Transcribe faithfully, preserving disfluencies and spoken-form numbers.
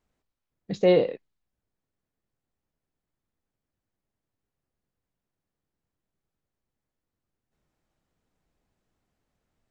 İşte